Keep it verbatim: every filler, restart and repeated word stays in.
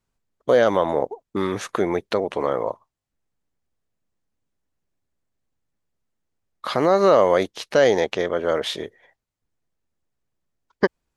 富山も、うん、福井も行ったことないわ。金沢は行きたいね、競馬場あるし。